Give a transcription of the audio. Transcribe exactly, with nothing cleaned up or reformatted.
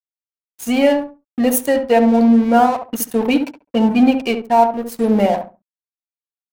Siehe Liste der Monuments historiques in Binic-Étables-sur-Mer.